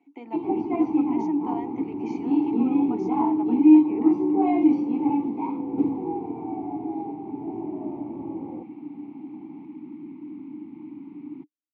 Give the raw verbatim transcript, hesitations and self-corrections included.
de la película fue presentada en televisión y luego pasada a la pantalla grande.